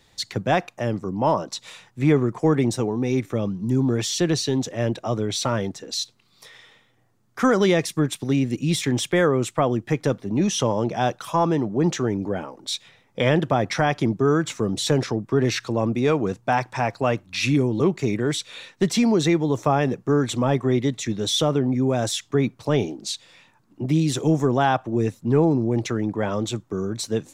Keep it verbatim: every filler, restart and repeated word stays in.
Quebec and Vermont via recordings that were made from numerous citizens and other scientists. Currently, experts believe the eastern sparrows probably picked up the new song at common wintering grounds, and by tracking birds from central British Columbia with backpack-like geolocators, the team was able to find that birds migrated to the southern U S Great Plains. These overlap with known wintering grounds of birds that